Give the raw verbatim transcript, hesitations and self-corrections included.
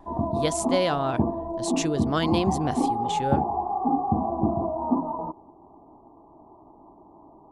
Yes, they are. As true as my name's Matthew, monsieur.